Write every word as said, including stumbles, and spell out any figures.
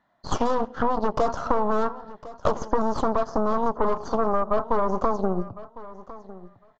Suit plus de quatre-vingts expéditions personnelles et collectives en Europe et aux États-Unis.